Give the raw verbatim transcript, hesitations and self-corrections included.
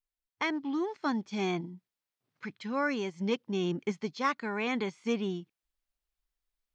and Bloemfontein. Pretoria's nickname is the Jacaranda City.